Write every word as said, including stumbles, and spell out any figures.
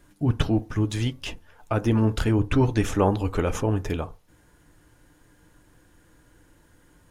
Uttrup Ludwig a démontré au Tour des Flandres que la forme était là.